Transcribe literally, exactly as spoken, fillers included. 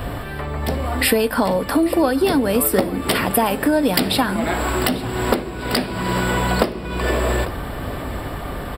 水口通过燕尾笋卡在戈梁上。